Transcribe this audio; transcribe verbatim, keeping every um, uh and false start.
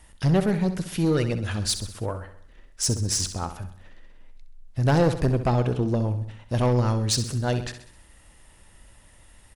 "I never had the feeling in the house before," said Missus Boffin, "and I have been about it alone at all hours of the night."